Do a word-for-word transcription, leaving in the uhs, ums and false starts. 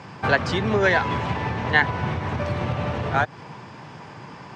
là chín mươi ạ nha. Đấy.